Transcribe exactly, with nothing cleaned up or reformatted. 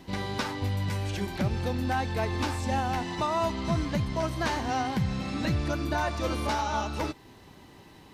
Dù cầm cầm nai cài biết xa bao con lịch bó na lịch con đã cho là xa thông